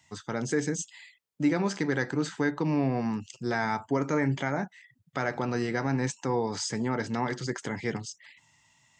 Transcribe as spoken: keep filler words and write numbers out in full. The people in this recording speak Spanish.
los franceses, digamos que Veracruz fue como la puerta de entrada para cuando llegaban estos señores, ¿no? Estos extranjeros.